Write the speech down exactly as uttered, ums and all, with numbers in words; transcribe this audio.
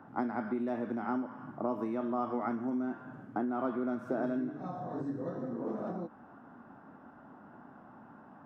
عن عبد الله بن عمرو رضي الله عنهما أن رجلا سأل